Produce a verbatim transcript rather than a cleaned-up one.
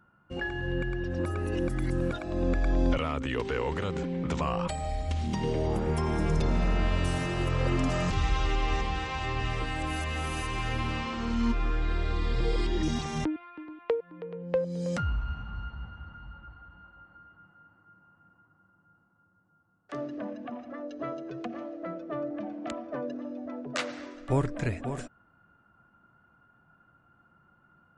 Radio Beograd dva. Portret.